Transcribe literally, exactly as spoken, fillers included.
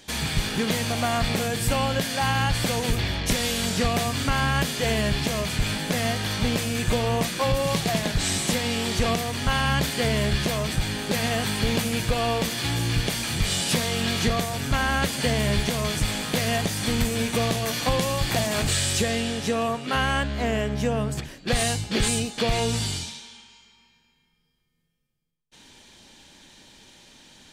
You're in my mind, but it's all a lie. So change your mind and just let me go. And change your mind and just let me go. Change your mind and just let me go. And change your mind and just let me go.